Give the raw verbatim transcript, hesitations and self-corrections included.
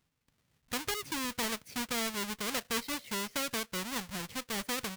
咁今次第六次嘅會議紀律秘書處收到本人提出嘅修訂